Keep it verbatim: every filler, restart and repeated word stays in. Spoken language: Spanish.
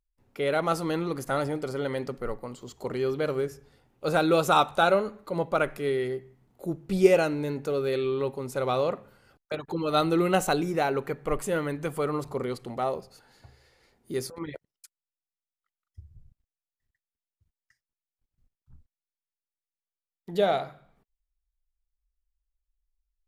que era más o menos lo que estaban haciendo Tercer Elemento, pero con sus corridos verdes. O sea, los adaptaron como para que cupieran dentro de lo conservador, pero como dándole una salida a lo que próximamente fueron los corridos tumbados. Y eso me... Ya,